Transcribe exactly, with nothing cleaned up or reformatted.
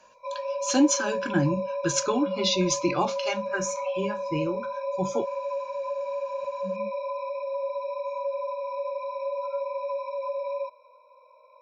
Since opening, the school has used the off-campus Hare Field for football.